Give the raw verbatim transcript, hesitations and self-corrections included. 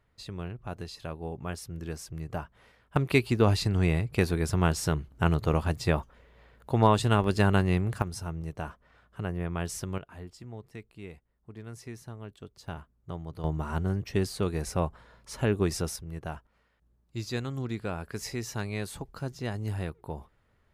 심을 받으시라고 말씀드렸습니다. 함께 기도하신 후에 계속해서 말씀 나누도록 하지요. 고마우신 아버지 하나님 감사합니다. 하나님의 말씀을 알지 못했기에 우리는 세상을 쫓아 너무도 많은 죄 속에서 살고 있었습니다. 이제는 우리가 그 세상에 속하지 아니하였고